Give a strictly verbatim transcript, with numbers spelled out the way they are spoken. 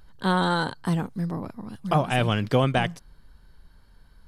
Uh, I don't remember what. what oh, I wanted going back. To